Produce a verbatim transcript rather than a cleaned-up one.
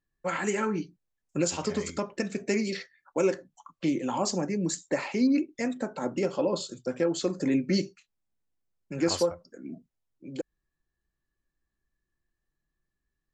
راح عليه قوي، والناس حطيته في توب عشرة في التاريخ. وقال لك اوكي العظمه دي مستحيل انت تعديها، خلاص انت كده وصلت للبيك. جس حصل. وات